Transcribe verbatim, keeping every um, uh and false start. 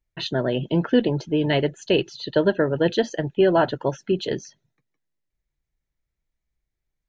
Internationally, including to the United States, to deliver religious and theological speeches.